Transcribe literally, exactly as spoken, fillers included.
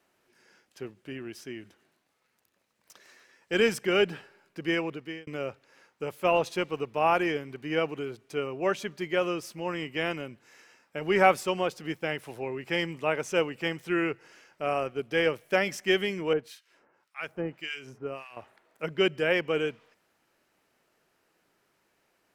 to be received. It is good to be able to be in the, the fellowship of the body and to be able to, to worship together this morning again, and and we have so much to be thankful for. We came, like I said, we came through uh, the day of Thanksgiving, which I think is uh, a good day, but it